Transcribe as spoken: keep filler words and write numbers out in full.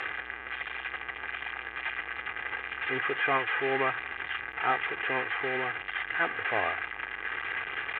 input transformer, output transformer, amplifier.